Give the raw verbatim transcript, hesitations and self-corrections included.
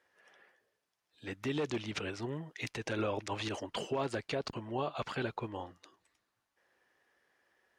Les délais de livraison étaient alors d'environ trois à quatre mois après la commande.